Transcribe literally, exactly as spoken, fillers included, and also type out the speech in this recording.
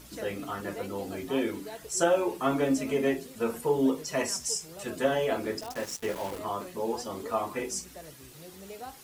thing I never normally do. So I'm going to give it the full tests today. I'm going to test it on hard floors, on carpets.